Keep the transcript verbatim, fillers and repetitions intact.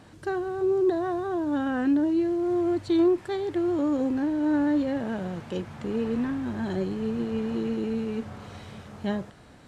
Càng đã nói yêu chính cái đồ ngay cái tin này.